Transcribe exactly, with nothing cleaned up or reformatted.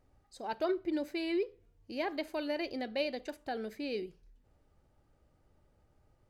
so a tompi no feewi yarde follere ina beyda coftal no feewi